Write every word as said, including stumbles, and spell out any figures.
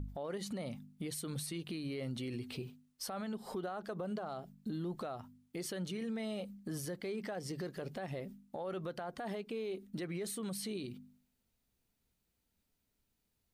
और इसने यीशु मसीह की ये अंजील लिखी। सामने खुदा का बंदा लूका इस अंजील में ज़कई का जिक्र करता है और बताता है कि जब यीशु मसीह